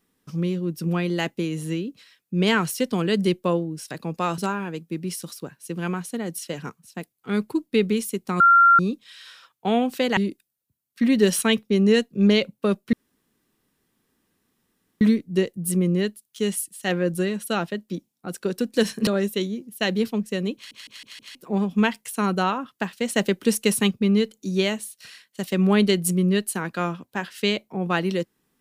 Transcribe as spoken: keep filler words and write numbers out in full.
dormir ou du moins l'apaiser. Mais ensuite, on le dépose. Fait qu'on passe heure avec bébé sur soi. C'est vraiment ça la différence. Fait qu'un coup que bébé s'est endormi, on fait la plus de cinq minutes, mais pas plus, plus de dix minutes. Qu'est-ce que ça veut dire, ça, en fait? Puis, en tout cas, tout le on va essayer. Ça a bien fonctionné. On remarque qu'il s'endort. Parfait. Ça fait plus que cinq minutes. Yes. Ça fait moins de dix minutes. C'est encore parfait. On va aller le